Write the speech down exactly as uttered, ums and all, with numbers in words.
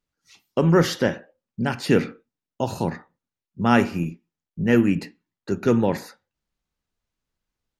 Ymryste, natur, ochr, mae hi, newid dy gymorth.